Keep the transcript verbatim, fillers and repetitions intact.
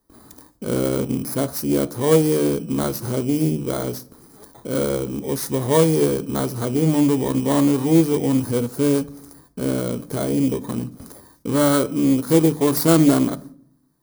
شخصیت‌های مذهبی و از اسوه‌های مذهبیمون رو به عنوان روز اون حرفه تعیین بکنیم و خیلی خرسندم